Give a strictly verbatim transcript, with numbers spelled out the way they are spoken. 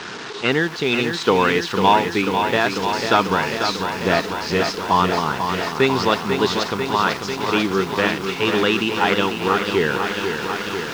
Entertaining stories from all the best subreddits that exist online. Things like malicious compliance, petty revenge, hey lady I don't work here.